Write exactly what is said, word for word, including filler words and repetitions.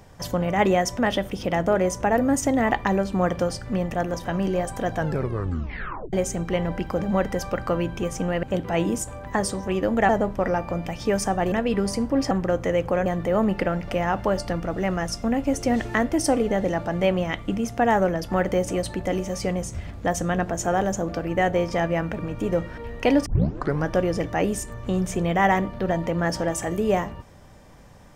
Las funerarias, más refrigeradores para almacenar a los muertos, mientras las familias tratan de organizarles en pleno pico de muertes por COVID diecinueve. El país ha sufrido un grado por la contagiosa variante virus impulsa un brote de coronavirus Omicron que ha puesto en problemas una gestión antes sólida de la pandemia y disparado las muertes y hospitalizaciones. La semana pasada las autoridades ya habían permitido que los crematorios del país incineraran durante más horas al día.